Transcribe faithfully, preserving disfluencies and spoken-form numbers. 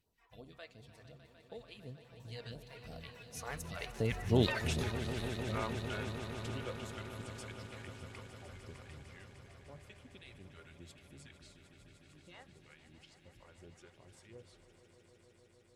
All your vacations are or even your birthday party, science party, they rule actually. Um, I think you can even go to history physics. Yeah. Which is F I Z Z I C S.